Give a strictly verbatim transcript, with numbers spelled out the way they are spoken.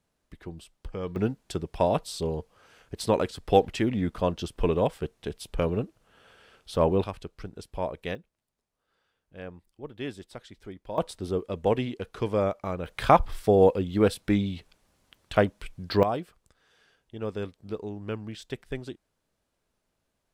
becomes permanent to the parts, so it's not like support material, you can't just pull it off, it it's permanent. So I will have to print this part again. Um, what it is, it's actually three parts. There's a, a body, a cover, and a cap for a U S B type drive. You know, the little memory stick things that